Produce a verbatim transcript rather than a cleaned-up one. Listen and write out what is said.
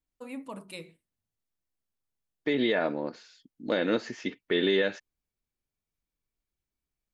bien por qué. Peleamos. Bueno, no sé si es peleas.